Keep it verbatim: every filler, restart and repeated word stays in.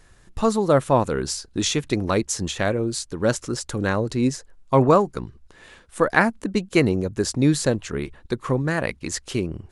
Puzzled our fathers, the shifting lights and shadows, the restless tonalities, are welcome. For at the beginning of this new century, the chromatic is king.